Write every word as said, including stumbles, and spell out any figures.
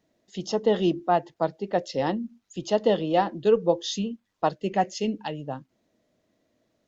Fitxategi bat partekatzean, fitxategia Dropboxi partekatzen ari da.